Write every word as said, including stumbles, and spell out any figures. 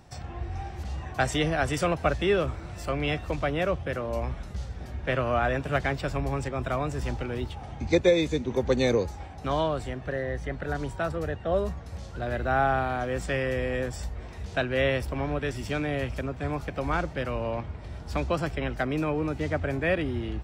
Así es, así son los partidos, son mis ex compañeros, pero, pero adentro de la cancha somos once contra once, siempre lo he dicho. ¿Y qué te dicen tus compañeros? No, siempre, siempre la amistad sobre todo. La verdad, a veces tal vez tomamos decisiones que no tenemos que tomar, pero son cosas que en el camino uno tiene que aprender y